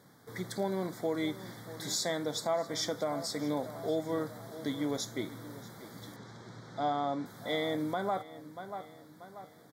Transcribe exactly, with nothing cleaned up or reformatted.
P twenty-one forty to send the startup and shutdown signal over the U S B. Um, and my lap, my lap, my lap.